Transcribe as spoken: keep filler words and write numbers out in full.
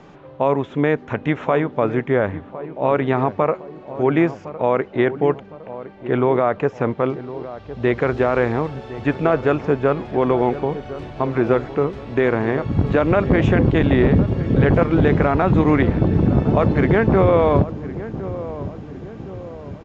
और उसमें पैंतीस पॉजिटिव है और यहाँ पर पुलिस और एयरपोर्ट के लोग आके सैंपल देकर जा रहे हैं और जितना जल्द से जल्द वो लोगों को हम रिज़ल्ट दे रहे हैं। जनरल पेशेंट के लिए लेटर लेकर आना ज़रूरी है और प्रेग्नेंट